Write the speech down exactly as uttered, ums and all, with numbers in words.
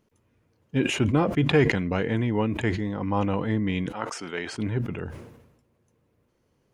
It should not be taken by anyone taking a monoamine oxidase inhibitor.